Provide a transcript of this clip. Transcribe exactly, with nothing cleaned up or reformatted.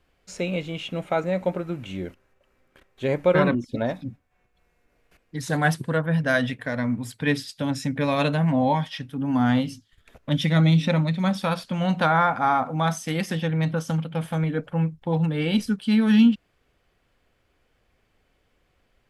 Sem a gente não faz nem a compra do dia. Já reparou Cara, nisso, né? isso é mais pura verdade, cara. Os preços estão assim pela hora da morte e tudo mais. Antigamente era muito mais fácil tu montar a, uma cesta de alimentação para tua família por, por mês do que hoje em dia.